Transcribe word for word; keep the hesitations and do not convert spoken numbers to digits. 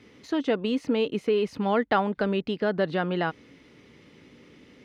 انیس سو چوبیس میں اسے اسمال ٹاؤن کمیٹی کا درجہ ملا۔